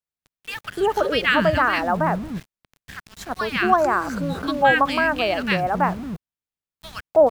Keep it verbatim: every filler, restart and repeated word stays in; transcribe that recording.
เรียกคนอื่นเข้าไปด่าแล้วแบบขาดตัวช่วยอ่ะคือคืองงมากๆเลยอ่ะแกแล้วแบบ